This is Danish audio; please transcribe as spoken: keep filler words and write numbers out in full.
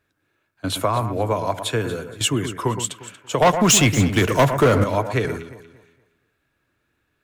Hans far og mor var optaget af visuel kunst, så rockmusikken blev et opgør med ophavet.